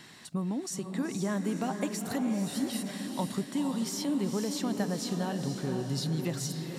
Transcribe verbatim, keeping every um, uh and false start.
Ce moment, c'est qu'il y a un débat extrêmement vif entre théoriciens des relations internationales, donc euh, des universités,